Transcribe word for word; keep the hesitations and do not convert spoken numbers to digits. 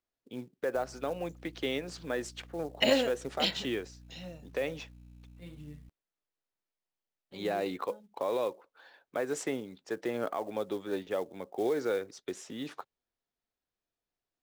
em pedaços não muito pequenos, mas tipo como se tivessem fatias. Entende? Entendi. E aí, co- coloco. Mas assim, você tem alguma dúvida de alguma coisa específica?